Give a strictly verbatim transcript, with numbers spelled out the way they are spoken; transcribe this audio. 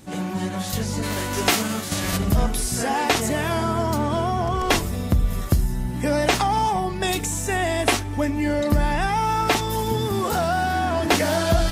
And when I'm stressing like the world's turning upside down, girl, it all makes sense when you're around.